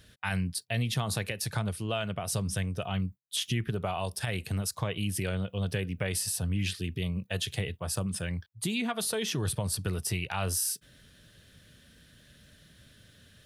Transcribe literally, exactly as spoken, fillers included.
And any chance I get to kind of learn about something that I'm stupid about, I'll take. And that's quite easy on, on a daily basis. I'm usually being educated by something. Do you have a social responsibility as...